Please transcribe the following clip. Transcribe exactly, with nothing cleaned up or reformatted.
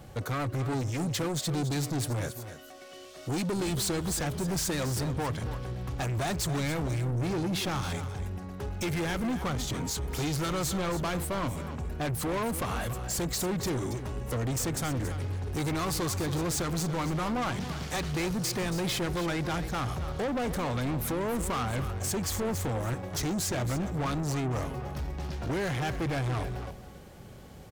the car people you chose to do business with. We believe service after the sale is important, and that's where we really shine. If you have any questions, please let us know by phone at four oh five, six three two, three six zero zero. You can also schedule a service appointment online at david stanley chevrolet dot com or by calling four oh five, six four four, two seven one zero. We're happy to help.